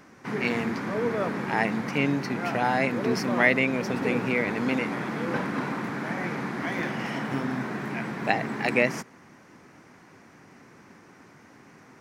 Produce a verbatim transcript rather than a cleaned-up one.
and I intend to try and do some writing or something here in a minute. Um, that, I guess.